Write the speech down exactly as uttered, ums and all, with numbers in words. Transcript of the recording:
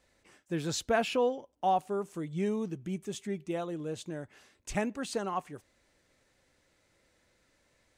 There's a special offer for you, the Beat the Streak Daily listener, ten percent off your